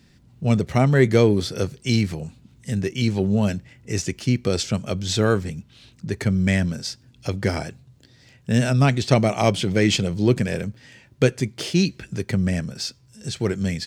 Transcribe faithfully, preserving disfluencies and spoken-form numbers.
One of the primary goals of evil and the evil one is to keep us from observing the commandments of God. And I'm not just talking about observation of looking at them, but to keep the commandments is what it means.